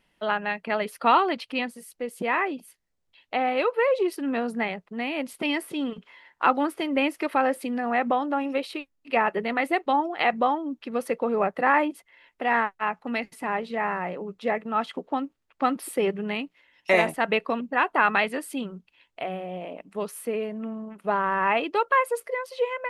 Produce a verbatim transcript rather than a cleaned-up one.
lá naquela escola de crianças especiais, é, eu vejo isso nos meus netos, né? Eles têm, assim, algumas tendências que eu falo assim, não, é bom dar uma investigada, né? Mas é bom, é bom que você correu atrás para começar já o diagnóstico quanto, quanto cedo, né? Para É, saber como tratar. Mas, assim, é, você não vai dopar essas crianças